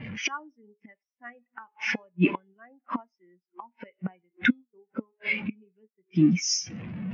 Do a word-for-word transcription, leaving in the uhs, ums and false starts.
Thousands have signed up for the online courses offered by the two local universities.